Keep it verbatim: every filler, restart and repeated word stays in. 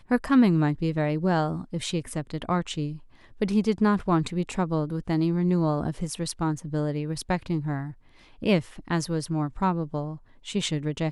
Her coming might be very well if she accepted Archie, but he did not want to be troubled with any renewal of his responsibility respecting her, if, as was more probable, she should reject